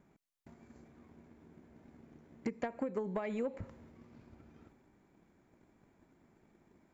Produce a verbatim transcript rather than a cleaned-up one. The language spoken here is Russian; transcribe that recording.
Ты такой долбоеб.